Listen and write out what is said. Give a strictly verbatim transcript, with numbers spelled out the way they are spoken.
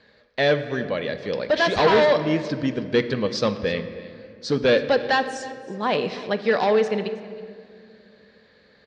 Everybody, I feel like. But she always how... needs to be the victim of something so that... But that's life. Like, you're always going to be...